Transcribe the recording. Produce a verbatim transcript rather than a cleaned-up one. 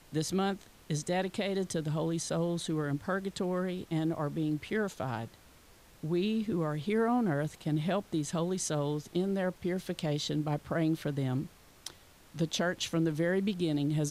This month is dedicated to the holy souls who are in purgatory and are being purified. We who are here on earth can help these holy souls in their purification by praying for them. The Church from the very beginning has